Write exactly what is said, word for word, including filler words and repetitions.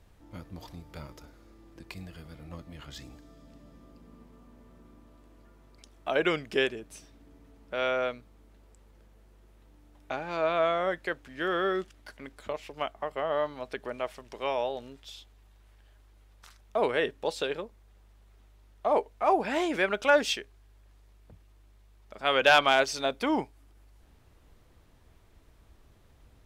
Maar het mocht niet baten. De kinderen werden nooit meer gezien. I don't get it. Um. Ah, ik heb jeuk en ik kras op mijn arm, want ik ben daar verbrand. Oh, hé, hey, postzegel. Oh, oh, hé, hey, we hebben een kluisje. Dan gaan we daar maar eens naartoe.